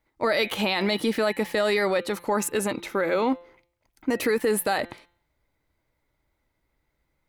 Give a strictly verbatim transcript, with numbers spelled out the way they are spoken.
or it can make you feel like a failure, which of course isn't true. The truth is that